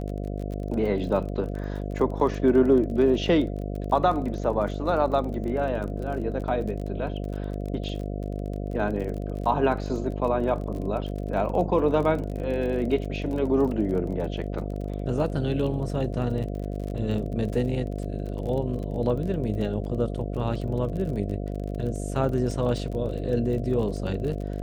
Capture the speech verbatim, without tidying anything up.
bir ecdattı. Çok hoşgörülü böyle şey, adam gibi savaştılar, adam gibi ya yendiler ya da kaybettiler. Hiç yani ahlaksızlık falan yapmadılar. Yani o konuda ben e, geçmişimle gurur duyuyorum gerçekten. Zaten öyle olmasaydı hani e, medeniyet e, ol, olabilir miydi? Yani o kadar toprağa hakim olabilir miydi? Yani sadece savaşıp elde ediyor olsaydı